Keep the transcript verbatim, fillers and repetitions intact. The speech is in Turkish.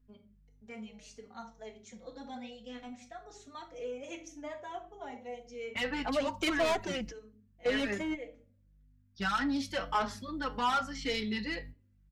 denemiştim aflar için. O da bana iyi gelmişti ama sumak e, hepsinden daha kolay bence. Evet, ama ilk defa duydum. Evet. Evet. Yani işte aslında bazı şeyleri